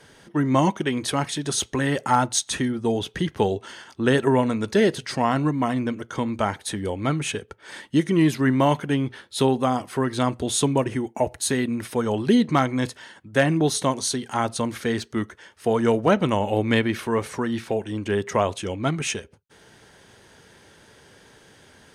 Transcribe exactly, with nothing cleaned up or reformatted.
remarketing to actually display ads to those people later on in the day to try and remind them to come back to your membership. You can use remarketing so that, for example, somebody who opts in for your lead magnet then will start to see ads on Facebook for your webinar or maybe for a free fourteen day trial to your membership.